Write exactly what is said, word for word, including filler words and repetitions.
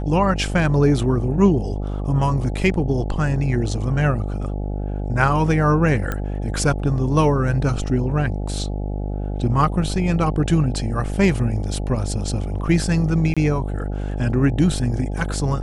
Large families were the rule among the capable pioneers of America. Now they are rare, except in the lower industrial ranks. Democracy and opportunity are favoring this process of increasing the mediocre and reducing the excellent